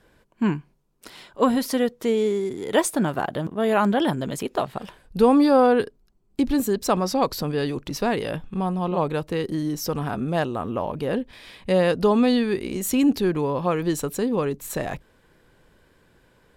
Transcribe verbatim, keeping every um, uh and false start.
Mm. Och hur ser det ut i resten av världen? Vad gör andra länder med sitt avfall? De gör i princip samma sak som vi har gjort i Sverige. Man har lagrat det i sådana här mellanlager. De är ju i sin tur då har visat sig varit säkra.